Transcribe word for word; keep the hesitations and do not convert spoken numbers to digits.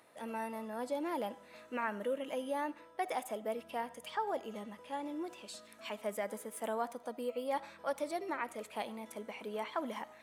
أماناً وجمالاً. مع مرور الأيام بدأت البركة تتحول إلى مكان مدهش، حيث زادت الثروات الطبيعية وتجمعت الكائنات البحرية حولها.